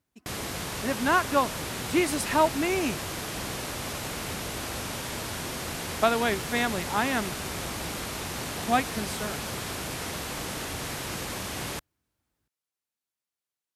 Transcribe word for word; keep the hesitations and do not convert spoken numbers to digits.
And if not, go, Jesus, help me. By the way, family, I am quite concerned